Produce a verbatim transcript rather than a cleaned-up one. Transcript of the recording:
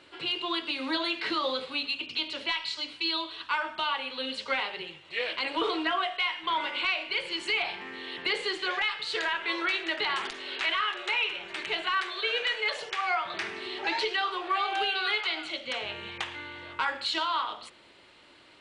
People, it'd be really cool if we get to actually feel our body lose gravity. Yeah. And we'll know at that moment, hey, this is it. This is the rapture I've been reading about. And I made it because I'm leaving this world. But you know, the world we live in today, our jobs,